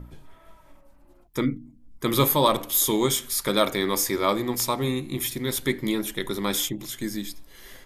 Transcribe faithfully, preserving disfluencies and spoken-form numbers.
Tam- Estamos a falar de pessoas que se calhar têm a nossa idade e não sabem investir no S P quinhentos, que é a coisa mais simples que existe.